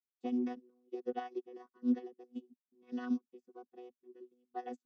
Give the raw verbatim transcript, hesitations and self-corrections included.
ಚೆಂಡನ್ನು ಎದುರಾಳಿಗಳ ಅಂಗಳದಲ್ಲಿ ನೆಲ ಮುಟ್ಟಿಸುವ ಪ್ರಯತ್ನದಲ್ಲಿ ಬಳಸುವ